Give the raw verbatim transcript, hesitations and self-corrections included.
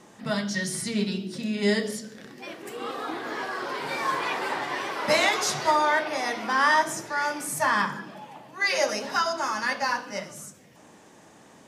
Bunch of city kids. Benchmark advice from Si. Really, hold on, I got this.